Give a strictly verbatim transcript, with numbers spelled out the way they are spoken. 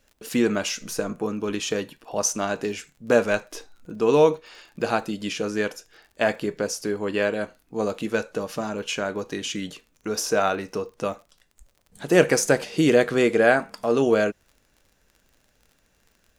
filmes szempontból is egy használt és bevett dolog, de hát így is azért elképesztő, hogy erre valaki vette a fáradtságot, és így összeállította. Hát érkeztek hírek végre a Lower